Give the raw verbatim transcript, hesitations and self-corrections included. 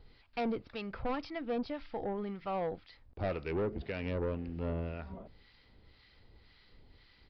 And it's been quite an adventure for all involved. Part of their work is going out on uh,